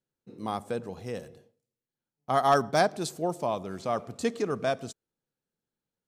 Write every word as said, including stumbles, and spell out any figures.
my federal head. Our, our Baptist forefathers, our particular Baptist